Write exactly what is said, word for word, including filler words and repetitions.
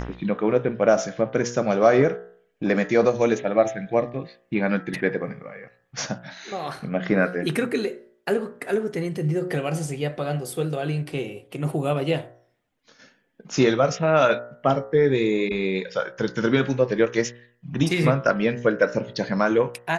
sino que una temporada se fue a préstamo al Bayern, le metió dos goles al Barça en cuartos y ganó el triplete con el Bayern. O sea, No. Y imagínate. creo que le, algo, algo tenía entendido que el Barça seguía pagando sueldo a alguien que, que no jugaba ya. Sí, el Barça parte de, o sea, te, te termino el punto anterior, que es Sí, Griezmann sí. también fue el tercer fichaje malo.